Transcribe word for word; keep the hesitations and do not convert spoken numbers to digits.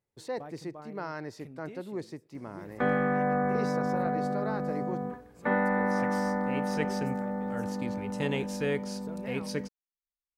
sette settimane, settantadue settimane. Essa sarà restaurata di eight six and or excuse me, ten eight six, eight six